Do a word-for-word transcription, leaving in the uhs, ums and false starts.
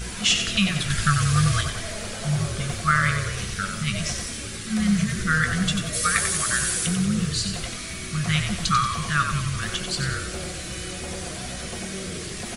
He shook hands with her warmly, and looked inquiringly at her face, and then drew her into a quiet corner in a window seat, where they could talk without being much observed.